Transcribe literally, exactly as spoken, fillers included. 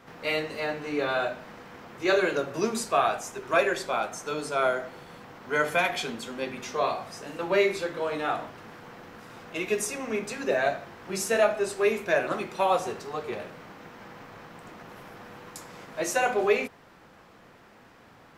And, and the, uh, the other, the blue spots, the brighter spots, those are rarefactions or maybe troughs. And the waves are going out. And you can see when we do that, we set up this wave pattern. Let me pause it to look at it. I set up a wave